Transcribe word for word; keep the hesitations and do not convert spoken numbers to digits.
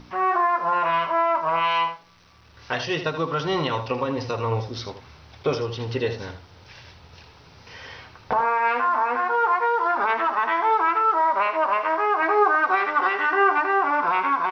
А еще есть такое упражнение, вот тромбонист одного услышал. Тоже очень интересное.